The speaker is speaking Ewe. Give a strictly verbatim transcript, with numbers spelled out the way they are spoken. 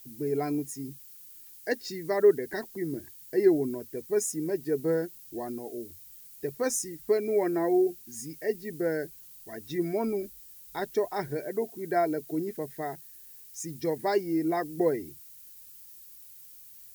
gbe la ŋuti. Etsi va ɖo ɖekakpui me eye wònɔ teƒe si medze be wòanɔ o. Teƒe si ƒe nuwɔnawo zi edzi be wòadzi mɔnu atsɔ ahe eɖokui ɖa le konyifafa si dzɔ va yi la gbɔe.